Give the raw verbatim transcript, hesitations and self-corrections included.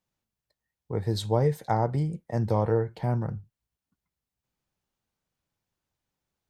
with his wife Abby and daughter Cameron.